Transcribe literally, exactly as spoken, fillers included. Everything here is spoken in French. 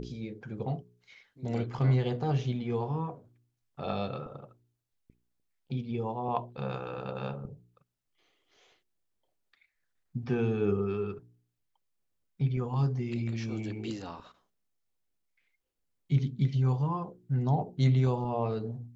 qui est plus grand. Dans le premier étage, il y aura, euh, il y aura euh, de, il y aura Quelque chose de des, bizarre. il, il y aura, non, il y aura